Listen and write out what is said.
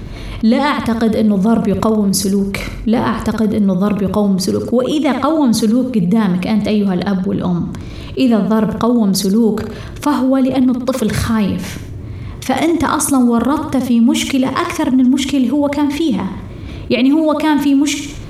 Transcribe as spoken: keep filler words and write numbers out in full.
لا أعتقد أنه الضرب يقوم سلوك، لا أعتقد أنه الضرب يقوم سلوك. وإذا قوم سلوك قدامك أنت أيها الأب والأم، إذا الضرب قوم سلوك فهو لأنه الطفل خايف، فأنت أصلا ورطت في مشكلة أكثر من المشكلة اللي هو كان فيها. يعني هو كان في مش